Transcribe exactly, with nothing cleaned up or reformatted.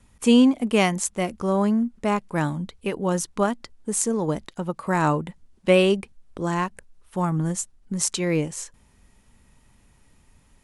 Seen against that glowing background, it was but the silhouette of a crowd, vague, black, formless, mysterious.